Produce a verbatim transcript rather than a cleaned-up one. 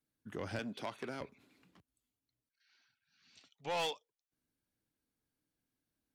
Go ahead and talk it out. Well,